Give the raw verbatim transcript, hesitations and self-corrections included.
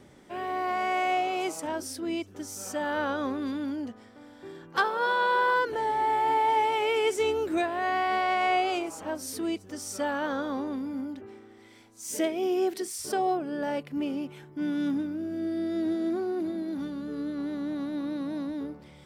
Praise, how sweet the sound. Amazing grace, how sweet the sound. Saved a soul like me. Mm-hmm.